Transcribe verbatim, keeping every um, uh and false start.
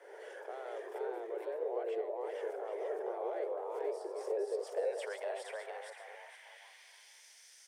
Suspense, regular, regular.